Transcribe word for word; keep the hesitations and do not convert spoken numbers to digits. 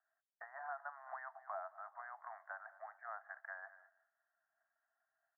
Ellas andan muy ocupadas, no he podido preguntarles mucho acerca de eso.